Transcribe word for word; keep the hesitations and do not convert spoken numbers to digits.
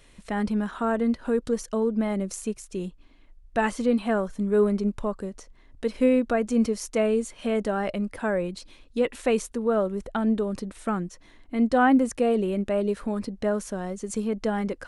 found him a hardened, hopeless old man of sixty, battered in health and ruined in pocket, but who, by dint of stays, hair-dye, and courage, yet faced the world with undaunted front, and dined as gaily in bailiff-haunted Belsize as he had dined at